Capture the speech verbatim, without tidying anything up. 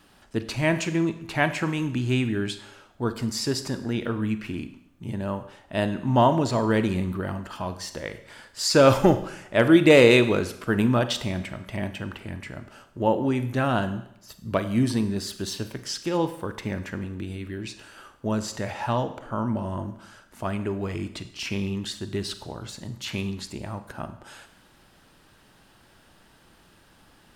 The tantrum, tantruming behaviors were consistently a repeat, you know, and mom was already in Groundhog's Day. So every day was pretty much tantrum, tantrum, tantrum. What we've done by using this specific skill for tantruming behaviors was to help her mom find a way to change the discourse and change the outcome.